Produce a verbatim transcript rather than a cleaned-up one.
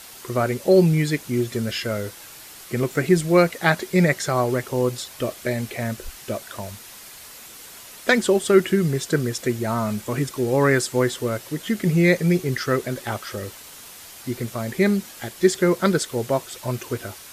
providing all music used in the show. You can look for his work at in exile records dot bandcamp dot com. Thanks also to Mister Mister Yarn for his glorious voice work, which you can hear in the intro and outro. You can find him at disco underscore box on Twitter.